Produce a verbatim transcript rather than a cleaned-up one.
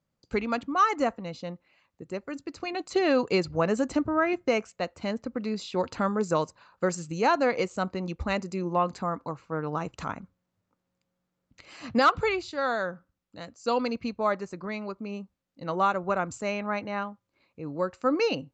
Pretty much my definition. The difference between the two is one is a temporary fix that tends to produce short-term results versus the other is something you plan to do long-term or for a lifetime. Now, I'm pretty sure that so many people are disagreeing with me in a lot of what I'm saying right now. It worked for me.